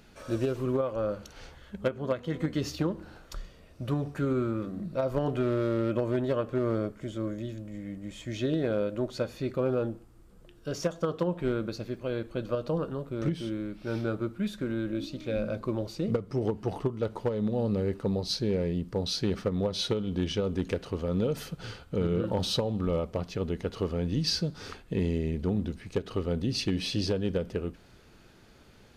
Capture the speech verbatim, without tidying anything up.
de bien vouloir euh, répondre à quelques questions. Donc, euh, avant de, d'en venir un peu euh, plus au vif du, du sujet, euh, donc ça fait quand même un, un certain temps que, bah, ça fait près, près de vingt ans maintenant, que, que, même un peu plus que le, le cycle a, a commencé. Bah pour, pour Claude Lacroix et moi, on avait commencé à y penser, enfin moi seul déjà dès quatre-vingt-neuf, euh, mm-hmm. ensemble à partir de quatre-vingt-dix, et donc depuis quatre-vingt-dix, il y a eu six années d'interruption.